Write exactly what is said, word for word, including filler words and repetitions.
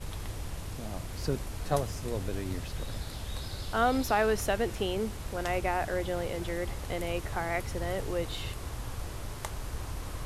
Wow. So tell us a little bit of your story. Um, so I was seventeen when I got originally injured in a car accident, which